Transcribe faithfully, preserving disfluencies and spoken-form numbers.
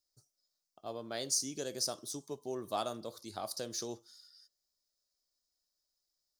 Aber mein Sieger der gesamten Super Bowl war dann doch die Halftime-Show